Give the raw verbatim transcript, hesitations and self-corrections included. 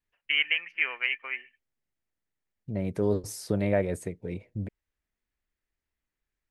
Feelings ही हो गई कोई। नहीं तो सुनेगा कैसे कोई।